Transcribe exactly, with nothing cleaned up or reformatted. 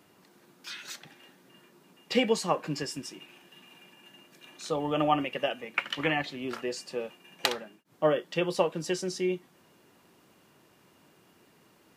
table salt consistency. So we're going to want to make it that big. We're going to actually use this to pour it in. Alright, table salt consistency.